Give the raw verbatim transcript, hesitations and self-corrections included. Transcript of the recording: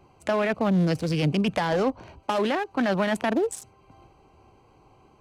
Esta hora con nuestro siguiente invitado. Paula, con las buenas tardes.